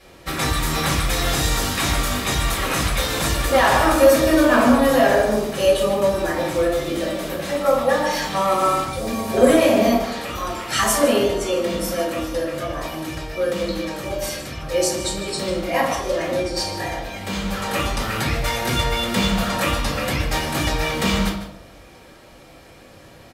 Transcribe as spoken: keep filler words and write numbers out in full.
네, 앞으로 계속해서 방송에서 여러분께 좋은 곡을 많이 보여드리려고 할 거고요. 어, 좀 올해에는 어, 가수리 이제이로서의 모습을 더 많이 보여드리려고 열심히 준비 중인데요. 기대 많이 해주실 바랍니다.